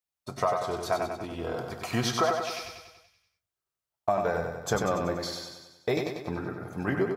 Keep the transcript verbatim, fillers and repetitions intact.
to try to attempt the, uh, the Q scratch on the Terminal M X eight from, from Redo.